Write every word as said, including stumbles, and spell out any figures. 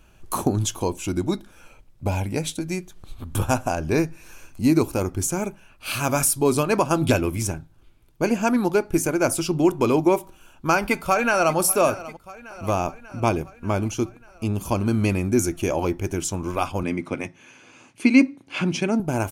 کنجکاو شده بود، برگشت و دید بله یه دختر و پسر هوسبازانه با هم گلاویزن. ولی همین موقع پسر دستاشو برد بالا و گفت من که کاری ندارم استاد. و بله معلوم شد این خانم منندزه که آقای پترسون رو رها نمی‌کنه. فیلیپ همچنان برافت